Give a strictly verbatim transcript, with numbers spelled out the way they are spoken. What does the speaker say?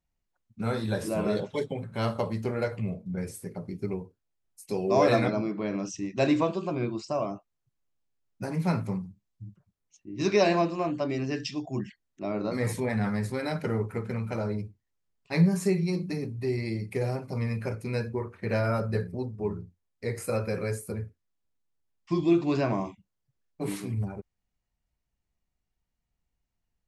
¿no? Y la La historia, verdad. pues como que cada capítulo era como, "Ve, este capítulo estuvo No, era, buena". era muy bueno, sí. Danny Phantom también me gustaba. Danny Phantom, Sí. Yo sé que Danny Phantom también es el chico cool, la verdad. me suena, me suena, pero creo que nunca la vi. Hay una serie de, de que daban también en Cartoon Network que era de fútbol extraterrestre. Fútbol, ¿cómo se llamaba? No Uf, sé.